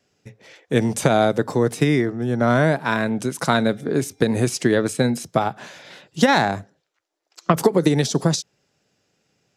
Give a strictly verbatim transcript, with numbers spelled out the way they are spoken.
into the core team, you know, and it's kind of, it's been history ever since. But yeah, I forgot what the initial question